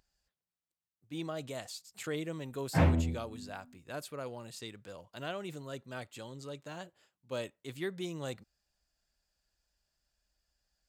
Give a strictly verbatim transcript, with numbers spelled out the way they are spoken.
Be my guest. Trade him and go see what you got with Zappe. That's what I want to say to Bill. And I don't even like Mac Jones like that. But if you're being like